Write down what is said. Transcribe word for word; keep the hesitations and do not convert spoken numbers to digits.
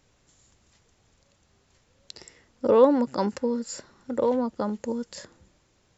рома компот рома компот